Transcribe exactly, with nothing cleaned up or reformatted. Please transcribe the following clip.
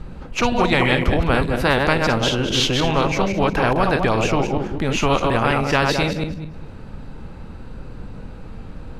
中国演员图们在颁奖时使用了中国台湾的表述，并说两岸一家亲。